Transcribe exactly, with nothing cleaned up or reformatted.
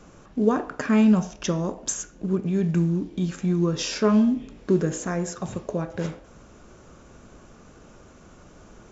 What kind of jobs would you do if you were shrunk to the size of a quarter?